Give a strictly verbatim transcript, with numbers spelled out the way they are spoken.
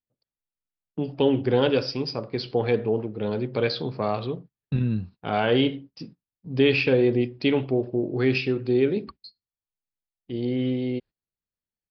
um pão grande assim, sabe? Que esse pão redondo grande, parece um vaso. Hum. Aí t- deixa ele, tira um pouco o recheio dele e